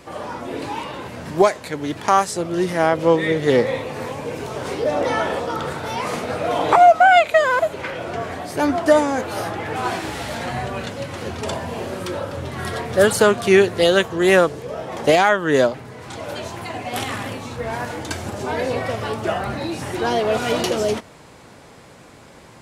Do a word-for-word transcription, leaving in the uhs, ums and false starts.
What could we possibly have over here? Oh my god! Some ducks! They're so cute. They look real. They are real.